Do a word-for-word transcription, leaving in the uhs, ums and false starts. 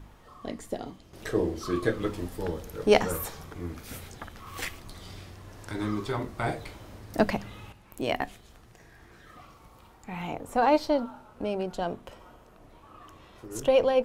like so. Cool. So you kept looking forward. Yes. Mm. And then the jump back. Okay. Yeah. All right. So I should maybe jump straight leg